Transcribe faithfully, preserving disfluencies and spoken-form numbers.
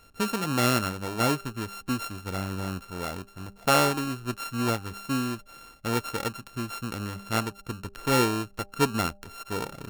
Think of the manner, the life of your species that I learned to write, and the qualities which you have received, and which your education and your habits could betroth, but could not destroy.